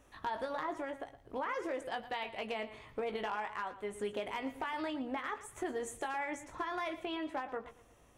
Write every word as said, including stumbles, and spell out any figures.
Uh, the Lazarus, Lazarus Effect, again, rated R, out this weekend. And finally, Maps to the Stars. Twilight fans, rapper